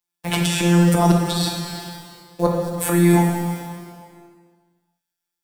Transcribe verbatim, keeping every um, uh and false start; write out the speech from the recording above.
I can share with others what for you.